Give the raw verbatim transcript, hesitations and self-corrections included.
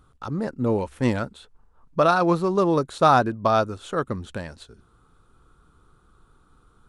I meant no offense, but I was a little excited by the circumstances.